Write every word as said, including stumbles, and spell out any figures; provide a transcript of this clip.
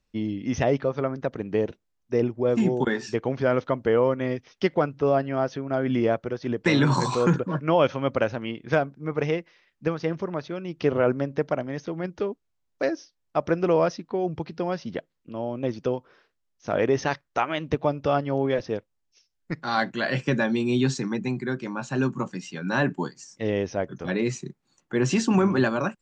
y, y se ha dedicado solamente a aprender del Sí, juego, pues, de cómo funcionan los campeones, que cuánto daño hace una habilidad, pero si le te ponen lo objeto a otro. juro. No, eso me parece a mí. O sea, me parece demasiada información y que realmente para mí en este momento, pues, aprendo lo básico un poquito más y ya. No necesito saber exactamente cuánto daño voy a hacer. Ah, claro, es que también ellos se meten, creo que más a lo profesional, pues, me Exacto. parece. Pero sí es un buen, la verdad